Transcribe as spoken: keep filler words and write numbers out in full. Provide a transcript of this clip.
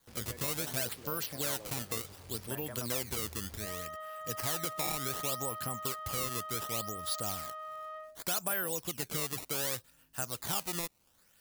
The Petrovic has first wear comfort with little to no built-in period. It's hard to find this level of comfort paired with this level of style. Stop by your local Dakota store, have a compliment.